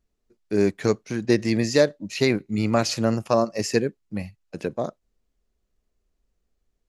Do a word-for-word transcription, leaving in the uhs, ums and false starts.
e, köprü dediğimiz yer şey Mimar Sinan'ın falan eseri mi acaba?